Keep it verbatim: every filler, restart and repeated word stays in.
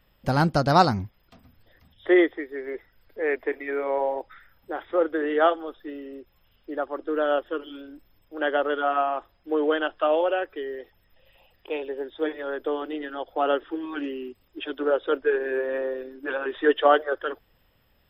¿Te te avalan? Sí, sí, sí, sí. He tenido la suerte, digamos, y, y la fortuna de hacer una carrera muy buena hasta ahora, que, que es el sueño de todo niño, ¿no? Jugar al fútbol, y, y yo tuve la suerte de, de los dieciocho años estar